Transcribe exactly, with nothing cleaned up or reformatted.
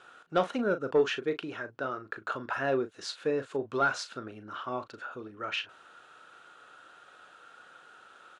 Nothing that the Bolsheviki had done could compare with this fearful blasphemy in the heart of Holy Russia.